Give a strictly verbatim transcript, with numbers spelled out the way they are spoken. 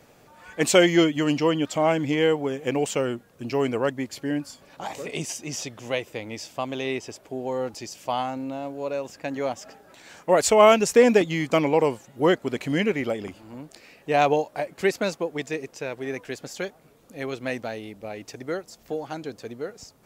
And so you're, you're enjoying your time here and also enjoying the rugby experience? I, it's, it's a great thing. It's family, it's sports, it's fun. Uh, what else can you ask? All right, so I understand that you've done a lot of work with the community lately. Mm-hmm. Yeah, well, at Christmas, but we did, uh, we did a Christmas trip. It was made by, by teddy bears, four hundred teddy bears.